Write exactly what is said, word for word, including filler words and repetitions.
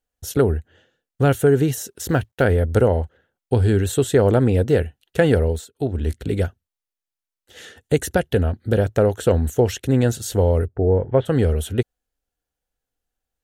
känslor, varför viss smärta är bra och hur sociala medier kan göra oss olyckliga. Experterna berättar också om forskningens svar på vad som gör oss lyckliga.